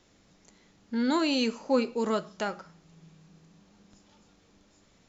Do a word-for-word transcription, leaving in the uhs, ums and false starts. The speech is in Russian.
ну и хуй урод так